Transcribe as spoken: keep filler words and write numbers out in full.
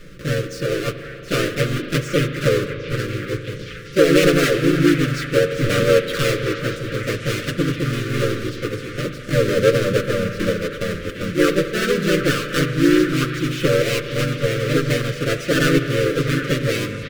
Right, so, sorry, I, I say code, you know, so a lot of our rereading scripts and our child movements and things like that, I think it can be really useful to some folks. Oh, yeah, they're going to definitely see that next time. Now, before we jump out, I do want to show off one thing, a little bonus that I said I would do. It won't take long.